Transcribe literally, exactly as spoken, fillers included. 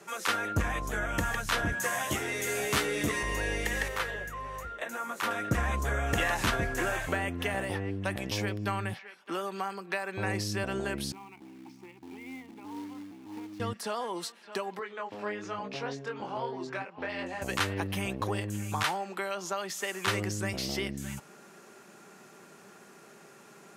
I'ma smack that girl, I'ma smack that, yeah. And I'ma smack that girl, yeah. Smack that. Look back at it, like you tripped on it. Little mama got a nice set of lips on it. Your toes, don't bring no friends, I don't trust them hoes. Got a bad habit, I can't quit. My homegirls always say the niggas ain't shit.